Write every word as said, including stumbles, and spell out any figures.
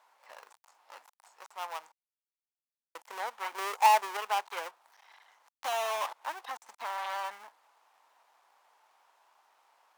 because it's, it's my one. Good to know, Brittany. Abby, what about you? So, I'm a pescatarian.